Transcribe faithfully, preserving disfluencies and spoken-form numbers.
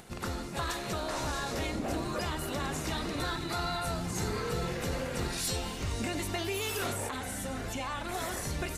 Pato Aventuras las llamamos. Grandes peligros, asociarlos.